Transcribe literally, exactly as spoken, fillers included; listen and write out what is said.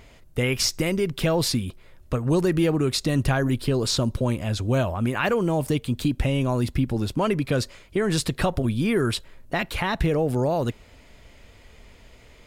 They extended Kelce, but will they be able to extend Tyreek Hill at some point as well? I mean, I don't know if they can keep paying all these people this money because here in just a couple years, that cap hit overall, the